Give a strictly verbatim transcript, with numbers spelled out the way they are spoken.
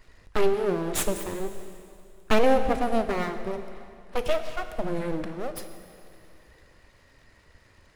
I know, she said. I know perfectly well, but I can't help the way I'm built.